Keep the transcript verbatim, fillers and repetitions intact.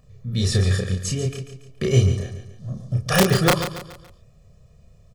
wie soll ich eine Beziehung beenden? Und da habe ich wirklich